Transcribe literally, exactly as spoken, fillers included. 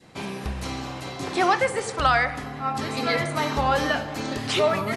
Okay, what is this floor? Um, this floor is my hall. Going